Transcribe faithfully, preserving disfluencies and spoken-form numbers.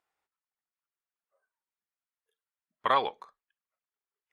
Пролог.